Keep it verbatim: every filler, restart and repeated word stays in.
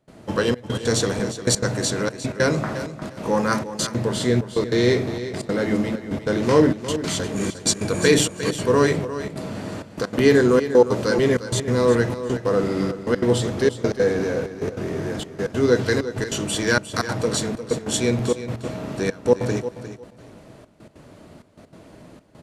acompañamiento hacia las empresas que se radican con hasta cien por ciento de salario mínimo vital y móvil, seis mil sesenta pesos por hoy. También el nuevo, también hemos asignado recursos para el nuevo sistema de, de, de, de ayuda que tenemos, que es subsidiar hasta el cincuenta por ciento de aportes